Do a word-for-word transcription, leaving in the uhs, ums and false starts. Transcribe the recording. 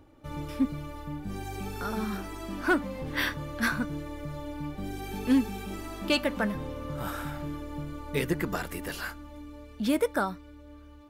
Cake cut பண்ணு. எதுக்கு பாரதி இதெல்லாம்? எதுக்கா?